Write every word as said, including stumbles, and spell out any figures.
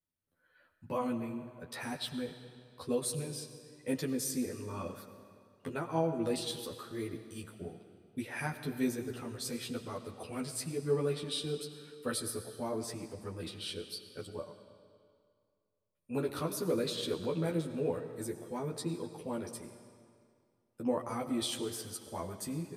Bonding, attachment, closeness, intimacy, and love. But not all relationships are created equal. We have to visit the conversation about the quantity of your relationships versus the quality of relationships as well. When it comes to relationship, what matters more? Is it quality or quantity? The more obvious choice is quality.